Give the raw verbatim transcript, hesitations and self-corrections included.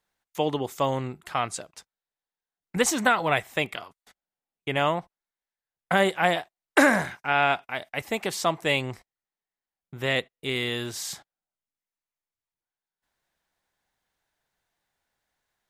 foldable phone concept. This is not what I think of, you know? I I uh, I, I think of something that is